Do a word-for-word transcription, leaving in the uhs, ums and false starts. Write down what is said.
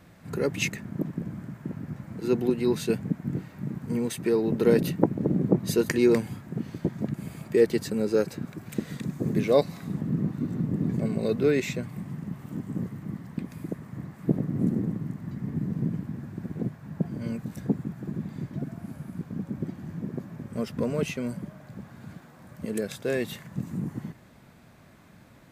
Крабчик заблудился, не успел удрать с отливом, пятится назад, убежал. Он молодой еще. Вот. Можешь помочь ему или оставить.